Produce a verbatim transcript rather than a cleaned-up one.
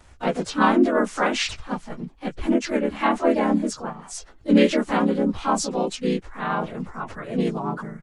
By the time the refreshed Puffin had penetrated halfway down his glass, the Major found it impossible to be proud and proper any longer.